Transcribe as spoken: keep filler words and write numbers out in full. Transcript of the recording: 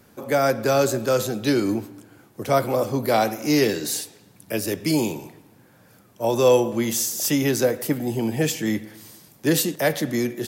What God does and doesn't do, we're talking about who God is as a being. Although we see his activity in human history, this attribute is